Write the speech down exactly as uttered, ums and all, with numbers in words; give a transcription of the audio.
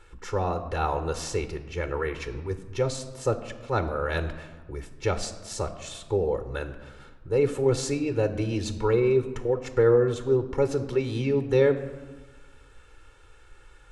trod down a sated generation with just such clamor and with just such scorn, and they foresee that these brave torch-bearers will presently yield their